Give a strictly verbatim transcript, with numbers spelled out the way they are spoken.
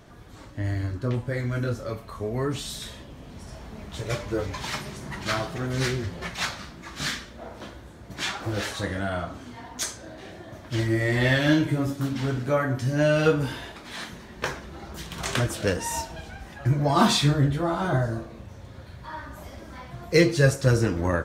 And double pane windows, of course. Check out the bathroom. Let's check it out. And comes with a garden tub. What's this? Washer and dryer. It just doesn't work.